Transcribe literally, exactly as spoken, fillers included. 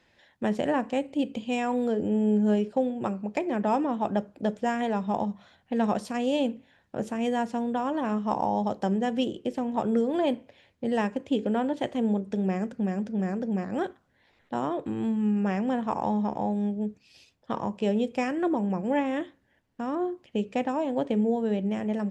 mà sẽ là cái thịt heo người người không bằng một cách nào đó mà họ đập đập ra hay là họ hay là họ xay ấy em. Họ xay ra xong đó là họ họ tẩm gia vị cái xong họ nướng lên, nên là cái thịt của nó nó sẽ thành một từng máng từng máng từng máng từng máng á. Đó, ừm, máng mà họ họ họ kiểu như cán nó mỏng mỏng ra á. Đó thì cái đó em có thể mua về Việt Nam để làm